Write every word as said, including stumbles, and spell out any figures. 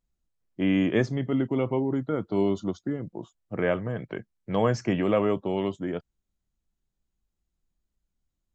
Y es mi película favorita de todos los tiempos, realmente. No es que yo la veo todos los días.